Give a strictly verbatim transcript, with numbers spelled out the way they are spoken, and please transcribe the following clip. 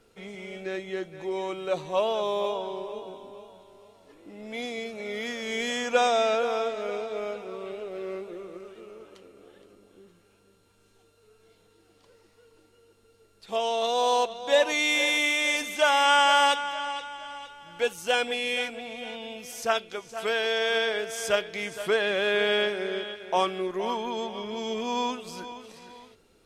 سینه گلها میرن تا بریزد به زمین سقف سقیفه آن روز